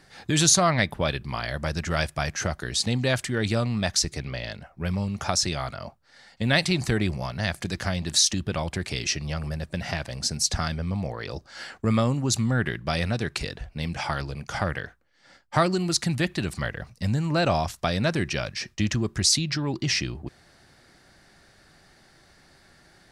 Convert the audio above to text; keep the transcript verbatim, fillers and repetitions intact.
There's a song I quite admire by the Drive-By Truckers named after a young Mexican man, Ramon Casiano. In nineteen thirty-one, after the kind of stupid altercation young men have been having since time immemorial, Ramon was murdered by another kid named Harlan Carter. Harlan was convicted of murder and then let off by another judge due to a procedural issue